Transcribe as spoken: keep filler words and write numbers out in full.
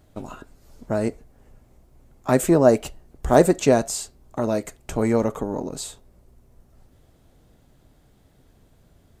a lot, right? I feel like private jets are like Toyota Corollas.